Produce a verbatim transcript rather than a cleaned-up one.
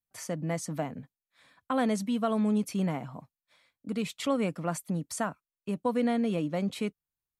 se dnes ven. Ale nezbývalo mu nic jiného. Když člověk vlastní psa, je povinen jej venčit